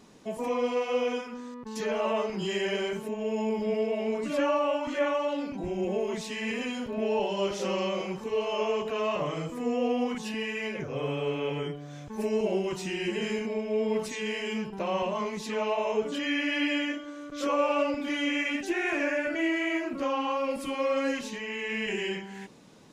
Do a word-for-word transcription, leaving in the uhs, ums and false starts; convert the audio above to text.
分，将业父母教养不信，我生何敢父亲恩？父亲母亲当孝敬，上帝诫命当遵行。